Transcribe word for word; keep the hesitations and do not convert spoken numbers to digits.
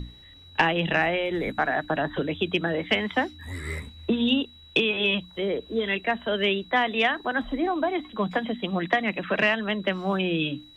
a Israel para, para su legítima defensa. Y, este, y en el caso de Italia, bueno, se dieron varias circunstancias simultáneas que fue realmente muy,